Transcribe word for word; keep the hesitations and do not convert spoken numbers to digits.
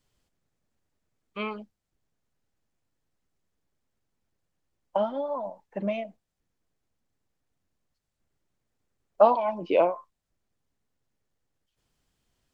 مم. اه تمام. اه عندي اه.